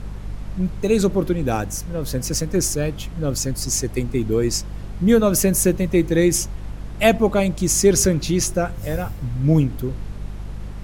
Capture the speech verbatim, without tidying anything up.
em três oportunidades, mil novecentos e sessenta e sete, mil novecentos e setenta e dois, mil novecentos e setenta e três, época em que ser santista era muito